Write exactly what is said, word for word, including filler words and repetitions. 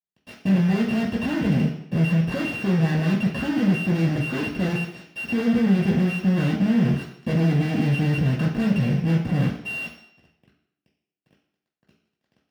And a man tried to come to me. If I pushed through that not to come to the city in the first place, he would believe it was the right move, that he would not easily attack a Puente. Report.